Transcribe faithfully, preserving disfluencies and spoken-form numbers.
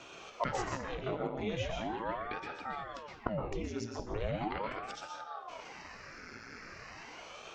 Europäische Union wird verteidigt. Dieses ist